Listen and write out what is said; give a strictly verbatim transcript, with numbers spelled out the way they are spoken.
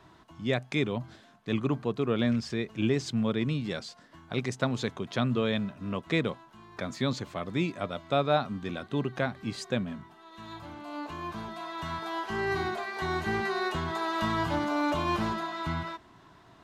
y Aquero del grupo turolense Les Morenillas, al que estamos escuchando en Noquero, canción sefardí adaptada de la turca Istemem.